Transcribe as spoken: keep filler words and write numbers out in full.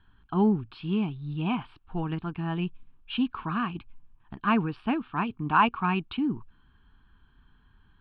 Oh, dear, yes, poor little girlie. She cried, and I was so frightened I cried too.